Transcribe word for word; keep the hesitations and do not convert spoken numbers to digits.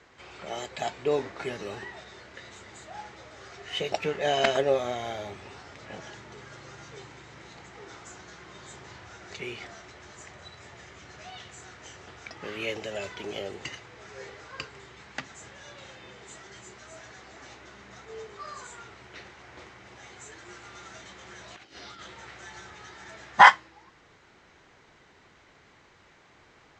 uh, top dog yan, no? Century, uh, ano, uh, okay. Merienda natin yan.